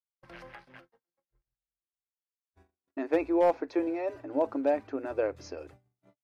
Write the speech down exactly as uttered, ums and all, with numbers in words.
And thank you all for tuning in, and welcome back to another episode.